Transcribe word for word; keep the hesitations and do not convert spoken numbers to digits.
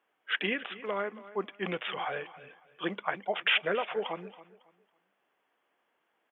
Stehen zu bleiben und innezuhalten bringt einen oft schneller voran.